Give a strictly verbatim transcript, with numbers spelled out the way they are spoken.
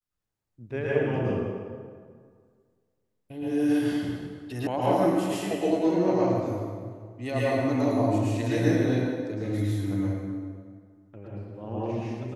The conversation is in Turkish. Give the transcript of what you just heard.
D olmalı. Ee, bazen bir şey kodlanıyorlardı. Bir anlamda kalmamış. Gene de demek istiyorum ben. Evet. Daha oluşmuş.